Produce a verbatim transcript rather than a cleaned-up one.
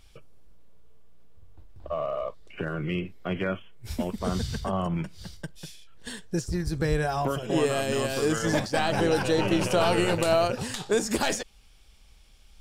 uh, sharing me, I guess, all the time. Um, this dude's a beta alpha. Yeah, yeah. This is exactly what J P's talking about. This guy's